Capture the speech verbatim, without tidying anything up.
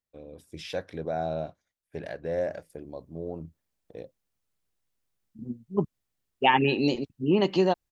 في الشكل بقى، في الأداء، في المضمون. بالظبط. يعني ن- خلينا كده